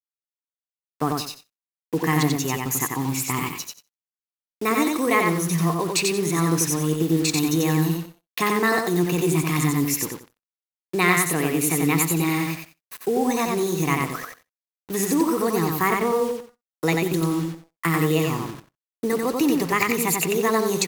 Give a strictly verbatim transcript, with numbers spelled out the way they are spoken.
Poď, ukážem ti, ako sa o ne starať. Na veľkú radosť ho očím vzal do svojej pivničnej dielne, kam mal inokedy zakázaný vstup. Nástroje viseli na stenách v úhľadných radoch. Vzduch voňal farbou, lepidlom a liehom. No pod týmito pachmi sa skrývalo niečo